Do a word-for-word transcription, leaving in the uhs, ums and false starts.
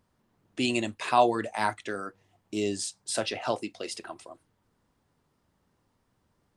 being an empowered actor is such a healthy place to come from.